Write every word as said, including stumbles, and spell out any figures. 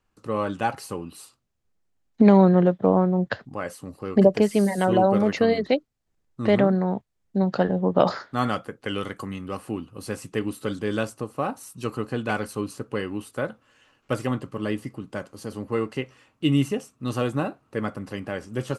Probado el Dark Souls. No, no lo he probado nunca. Bueno, es un juego que Mira te que sí me han hablado súper mucho de recomiendo. ese, pero Ujú. no, nunca lo he jugado. No, no, te, te lo recomiendo a full. O sea, si te gustó el de Last of Us, yo creo que el Dark Souls te puede gustar. Básicamente por la dificultad. O sea, es un juego que inicias, no sabes nada, te matan treinta veces. De hecho,